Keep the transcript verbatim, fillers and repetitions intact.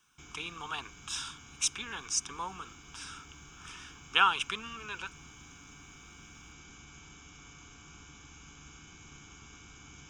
Den Moment. Experience the moment. Ja, ich bin in der letzten...